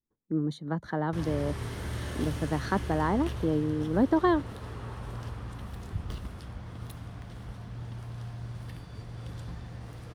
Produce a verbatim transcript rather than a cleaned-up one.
עם משאבת חלב בכזה אחת בלילה, כי הוא לא התעורר.